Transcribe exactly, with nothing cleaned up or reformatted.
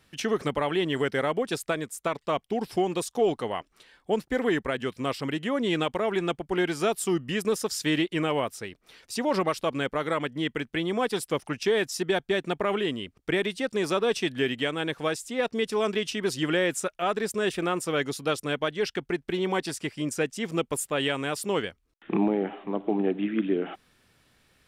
ключевых направлений в этой работе станет стартап-тур фонда Сколково. Он впервые пройдет в нашем регионе и направлен на популяризацию бизнеса в сфере инноваций. Всего же масштабная программа Дней предпринимательства включает в себя пять направлений. Приоритетной задачей для региональных властей, отметил Андрей Чибис, является адресная финансовая государственная поддержка предпринимательских инициатив на постоянной основе. Мы, напомню, объявили